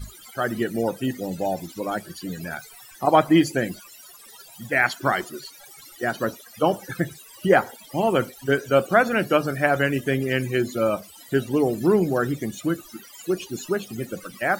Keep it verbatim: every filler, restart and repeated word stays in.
try to get more people involved is what I can see in that. How about these things? Gas prices. Gas prices. Don't, yeah. Oh, the, the, the president doesn't have anything in his uh, his little room where he can switch switch the switch to get the gas